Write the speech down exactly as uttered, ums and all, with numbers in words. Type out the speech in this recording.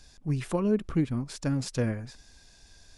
We followed Prudence downstairs.